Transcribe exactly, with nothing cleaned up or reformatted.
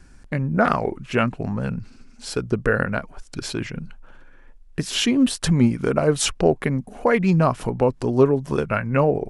"And now, gentlemen," said the baronet with decision, "it seems to me that I have spoken quite enough about the little that I know